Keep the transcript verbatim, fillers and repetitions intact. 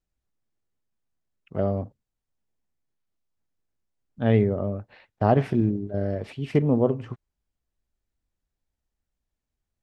اه. ايوه اه. انت عارف ال... في فيلم برضه